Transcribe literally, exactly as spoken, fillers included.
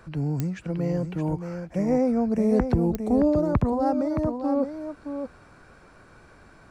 do instrumento, do instrumento em um grito, cura pro lamento.